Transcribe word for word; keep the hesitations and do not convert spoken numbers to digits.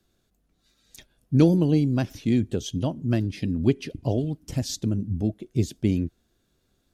Normally, Matthew does not mention which Old Testament book is being